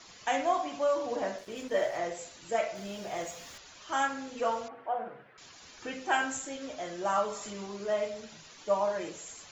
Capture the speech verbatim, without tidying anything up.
I know people who have been the exact name as Han Yong-ong, Pritam Singh and Lau Siew Lang Doris.